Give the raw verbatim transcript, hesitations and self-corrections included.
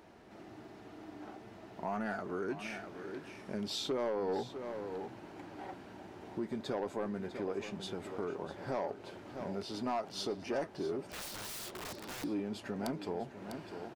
on average, on average. And so, so we can tell if our manipulations have hurt or helped. And this is not subjective, it's really instrumental.